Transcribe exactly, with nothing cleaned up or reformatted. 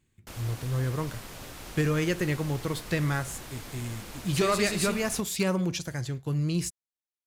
no, no había bronca. Pero ella tenía como otros temas. Eh, eh, y yo, sí, había, sí, sí, yo sí. había asociado mucho esta canción con Mist.